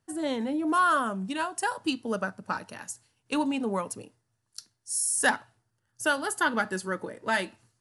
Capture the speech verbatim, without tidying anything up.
cousin and your mom, you know, tell people about the podcast. It would mean the world to me. So, so let's talk about this real quick. Like,